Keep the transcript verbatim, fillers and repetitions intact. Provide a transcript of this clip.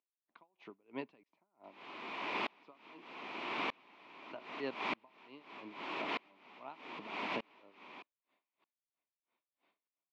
culture, but I mean, it takes time. So I think that it bought in, and uh, what I think about it,